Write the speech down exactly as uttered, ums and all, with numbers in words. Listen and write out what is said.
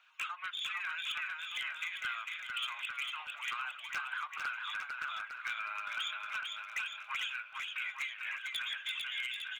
他们虽然是建立了少数民族武装，但他们的身份，呃，身份不是不是缅甸人，这是其一。